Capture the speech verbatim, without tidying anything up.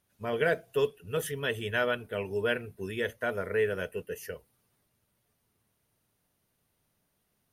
Malgrat tot, no s'imaginaven que el govern podia estar darrere de tot això.